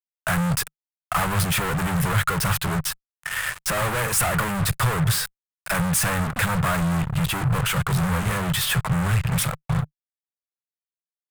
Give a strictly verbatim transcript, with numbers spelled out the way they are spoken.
and I wasn't sure what they did with the records afterwards. So I went and started going to pubs and saying, can I buy you your jukebox records? And they were like, yeah, we just chuck them away. And I was like,